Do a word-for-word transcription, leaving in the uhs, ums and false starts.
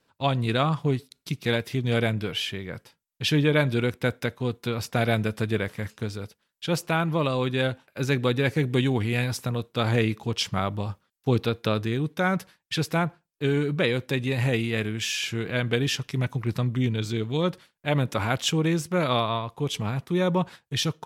annyira, hogy ki kellett hívni a rendőrséget. És ugye a rendőrök tettek ott aztán rendet a gyerekek között. És aztán valahogy ezekben a gyerekekben jó hiány, aztán ott a helyi kocsmába folytatta a délutánt, és aztán bejött egy ilyen helyi erős ember is, aki már konkrétan bűnöző volt, elment a hátsó részbe, a kocsma hátuljába, és akkor